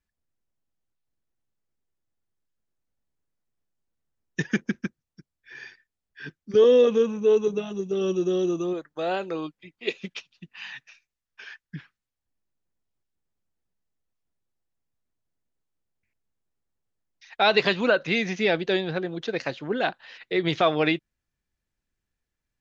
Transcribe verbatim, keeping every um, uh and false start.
No, no, no, no, no, no, no, no, no, no, no, hermano. ¿Qué- qué- qué- Ah, de Hashbula, sí, sí, sí, a mí también me sale mucho de Hashbula. Eh, mi favorito.